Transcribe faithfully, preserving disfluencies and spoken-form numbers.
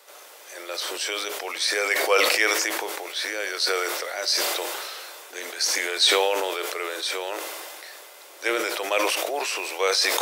en las funciones de policía, de cualquier tipo de policía, ya sea de tránsito, de investigación o de prevención, deben de tomar los cursos básicos